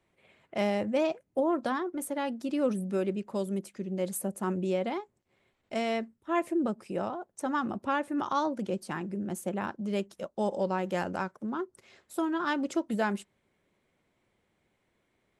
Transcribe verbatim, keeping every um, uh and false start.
Eee, ve orada mesela giriyoruz böyle bir kozmetik ürünleri satan bir yere. Eee, parfüm bakıyor, tamam mı? Parfümü aldı geçen gün mesela. Direkt e, o olay geldi aklıma. Sonra ay bu çok güzelmiş.